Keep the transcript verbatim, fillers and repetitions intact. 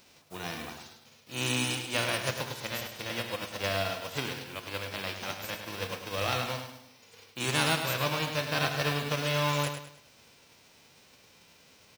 un año más. Y, y agradecer porque sin, sin ellos pues no sería posible, lógicamente las instalaciones del Club Deportivo del Álamo. Y nada, pues vamos a intentar hacer un torneo